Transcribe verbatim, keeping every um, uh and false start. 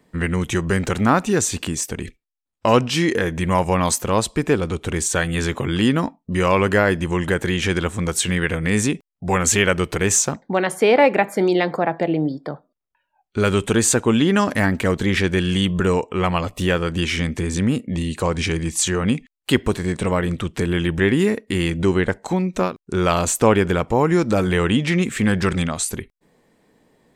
Benvenuti o bentornati a Sick History. Oggi è di nuovo nostra ospite la dottoressa Agnese Collino, biologa e divulgatrice della Fondazione Veronesi. Buonasera dottoressa. Buonasera e grazie mille ancora per l'invito. La dottoressa Collino è anche autrice del libro La malattia da dieci centesimi di Codice Edizioni, che potete trovare in tutte le librerie e dove racconta la storia della polio dalle origini fino ai giorni nostri.